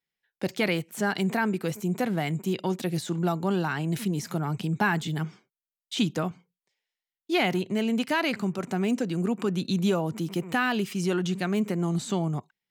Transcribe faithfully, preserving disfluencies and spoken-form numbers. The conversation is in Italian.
Per chiarezza, entrambi questi interventi, oltre che sul blog online, finiscono anche in pagina. Cito: ieri, nell'indicare il comportamento di un gruppo di idioti che tali fisiologicamente non sono,